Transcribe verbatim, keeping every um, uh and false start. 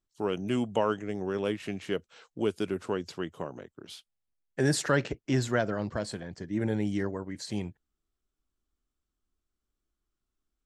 for a new bargaining relationship with the Detroit Three car makers. And this strike is rather unprecedented, even in a year where we've seen